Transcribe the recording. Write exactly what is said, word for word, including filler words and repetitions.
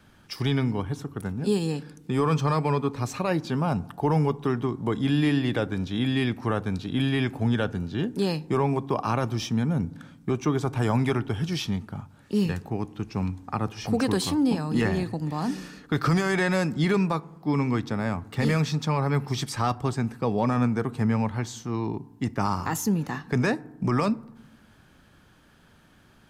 줄이는 거 했었거든요. 예, 예. 이런 전화번호도 다 살아있지만 그런 것들도 뭐 일일이라든지 일일구라든지 일일공이라든지 예. 이런 것도 알아두시면은 이쪽에서 다 연결을 또 해주시니까 예. 네, 그것도 좀 알아두시면 좋을 것 같고. 그게 더 쉽네요. 예. 일일공 번. 금요일에는 이름 바꾸는 거 있잖아요. 개명 신청을 하면 구십사 퍼센트가 원하는 대로 개명을 할 수 있다. 맞습니다. 근데 물론